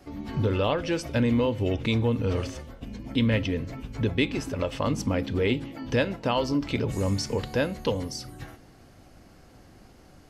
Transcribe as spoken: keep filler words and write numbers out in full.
The largest animal walking on Earth. Imagine, the biggest elephants might weigh ten thousand kilograms or ten tons.